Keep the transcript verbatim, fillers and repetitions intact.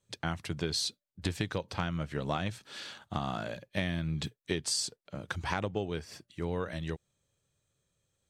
after this difficult time of your life, uh, and it's uh, compatible with your and your